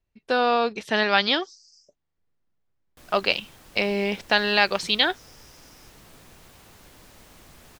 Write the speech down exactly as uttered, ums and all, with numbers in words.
Esto que está en el baño. Ok. Eh, está en la cocina.